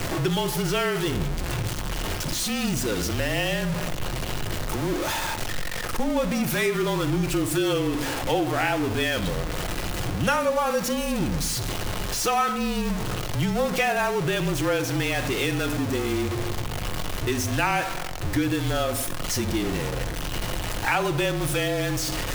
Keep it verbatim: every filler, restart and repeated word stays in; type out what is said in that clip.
the most deserving. Jesus, man. Who, who would be favored on a neutral field over Alabama? Not a lot of teams. So, I mean, you look at Alabama's resume at the end of the day, it's not good enough to get in. Alabama fans,